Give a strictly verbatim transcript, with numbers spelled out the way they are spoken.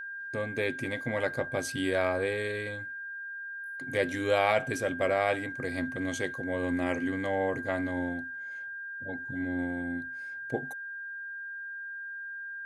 donde tiene como la capacidad de, de ayudar, de salvar a alguien, por ejemplo, no sé, como donarle un órgano o como... po-